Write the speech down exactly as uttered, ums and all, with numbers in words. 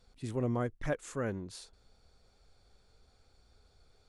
She's one of my pet friends.